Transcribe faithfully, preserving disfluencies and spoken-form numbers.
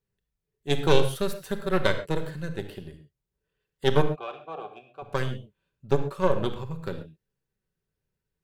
ଏକ ଅସ୍ୱାସ୍ଥ୍ୟକର ଡାକ୍ତରଖାନା ଦେଖିଲି ଏବଂ ଗରିବ ରୋଗୀଙ୍କ ପାଇଁ ଦୁଃଖ ଅନୁଭବ କଲି।